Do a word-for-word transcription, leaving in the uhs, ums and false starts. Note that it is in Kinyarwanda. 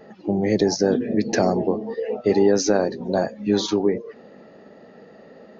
umuherezabitambo eleyazari na yozuwe